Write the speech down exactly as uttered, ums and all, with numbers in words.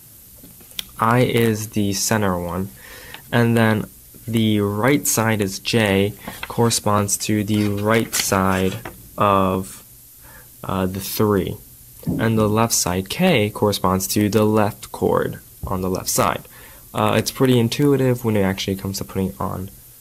I is the center one, and then the right side is J, corresponds to the right side of uh, the three, and the left side K corresponds to the left chord on the left side. Uh, it's pretty intuitive when it actually comes to putting on